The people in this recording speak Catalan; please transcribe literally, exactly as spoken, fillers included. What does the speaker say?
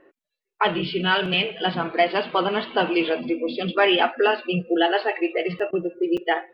Addicionalment, les empreses poden establir retribucions variables vinculades a criteris de productivitat.